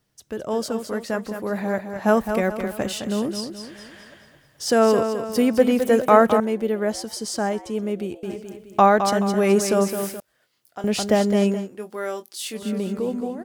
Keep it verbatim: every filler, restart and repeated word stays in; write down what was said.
but also, also for example, for her healthcare professionals. So, do you believe that art and maybe the rest of society, maybe art and ways of understanding the world should mingle more?